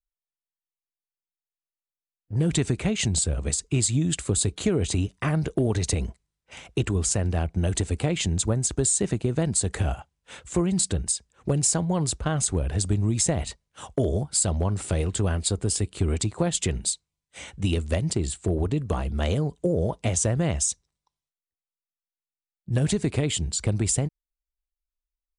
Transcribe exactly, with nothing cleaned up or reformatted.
Notification service is used for security and auditing. It will send out notifications when specific events occur. For instance, when someone's password has been reset or someone failed to answer the security questions. The event is forwarded by mail or S M S. Notifications can be sent